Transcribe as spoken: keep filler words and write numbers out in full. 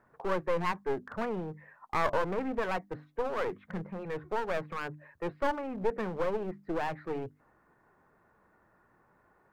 of course, they have to clean, uh, or maybe they're like the storage containers for restaurants. There's so many different ways to actually